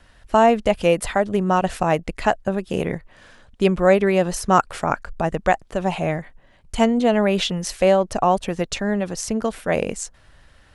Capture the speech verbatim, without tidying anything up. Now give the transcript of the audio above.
Five decades hardly modified the cut of a gaiter, the embroidery of a smock frock by the breadth of a hair. Ten generations failed to alter the turn of a single phrase.